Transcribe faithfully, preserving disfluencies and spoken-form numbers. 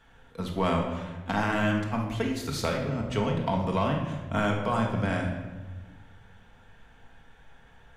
as well. And I'm pleased to say that I'm joined on the line uh, by the Mayor